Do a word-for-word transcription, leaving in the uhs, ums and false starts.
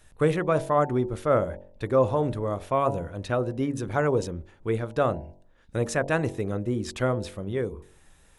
Greater by far do we prefer to go home to our father and tell the deeds of heroism we have done than accept anything on these terms from you.